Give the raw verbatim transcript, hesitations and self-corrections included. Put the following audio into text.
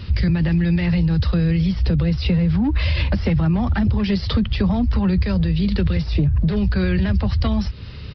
que Madame le maire est notre liste Bressuire-et-vous. C'est vraiment un projet structurant pour le cœur de ville de Bressuire. Donc euh, l'importance